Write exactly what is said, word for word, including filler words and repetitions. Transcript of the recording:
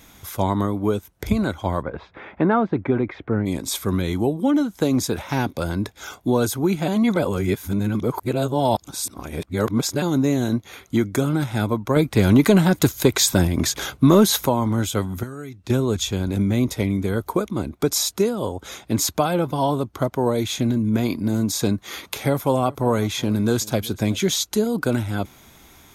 farmer with peanut harvest, and that was a good experience for me. Well, one of the things that happened was we had your relief, and then get a loss. Now and then you're gonna have a breakdown. You're gonna have to fix things. Most farmers are very diligent in maintaining their equipment, but still, in spite of all the preparation and maintenance and careful operation and those types of things, you're still gonna have